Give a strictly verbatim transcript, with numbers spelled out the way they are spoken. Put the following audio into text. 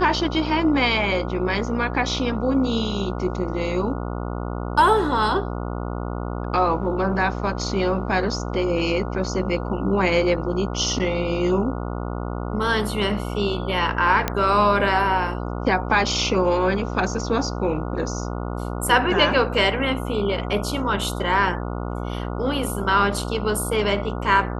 caixa de remédio, mas uma caixinha bonita, entendeu? Aham. Ó, vou mandar a fotinha para você, pra você ver como é, ele é bonitinho. Mande, minha filha, agora. Se apaixone, faça suas compras. Sabe o que, tá? que eu quero, minha filha? É te mostrar um esmalte que você vai ficar